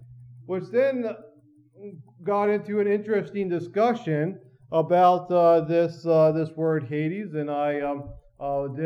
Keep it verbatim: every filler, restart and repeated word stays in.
which then got into an interesting discussion about uh, this uh, this word Hades, and I um, uh, did